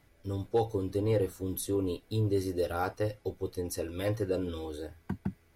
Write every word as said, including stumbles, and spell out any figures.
Non può contenere funzioni indesiderate o potenzialmente dannose.